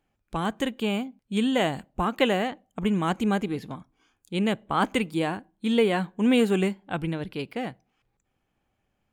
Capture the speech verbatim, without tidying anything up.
பார்த்துருக்கேன், இல்லை பார்க்கல அப்படின்னு மாற்றி மாற்றி பேசுவான். என்ன பார்த்துருக்கியா இல்லையா, உண்மையை சொல்லு அப்படின்னு அவர் கேட்க,